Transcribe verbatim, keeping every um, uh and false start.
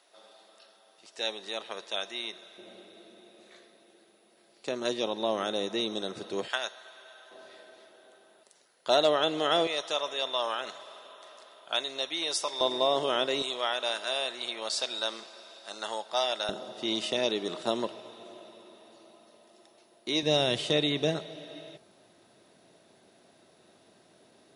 في كتاب الجرح والتعديل كم أجر الله على يديه من الفتوحات. قال: وعن معاوية رضي الله عنه عن النبي صلى الله عليه وعلى آله وسلم أنه قال في شارب الخمر: إذا شرب